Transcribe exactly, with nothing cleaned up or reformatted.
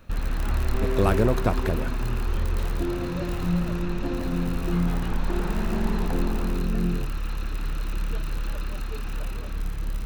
Lagenog tapkania.